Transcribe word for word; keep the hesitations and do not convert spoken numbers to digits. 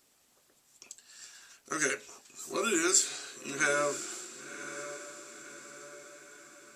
Okay, what it is, you have